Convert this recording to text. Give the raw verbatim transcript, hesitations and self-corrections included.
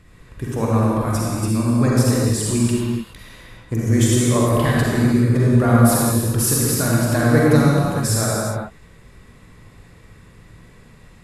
before another party meeting on Wednesday this week. University of Canterbury, Millen Brown Centre for Pacific Studies Director, Professor